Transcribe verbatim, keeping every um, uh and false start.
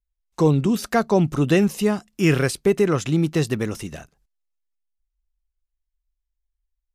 Conduzca con prudencia y respete los límites de velocidad.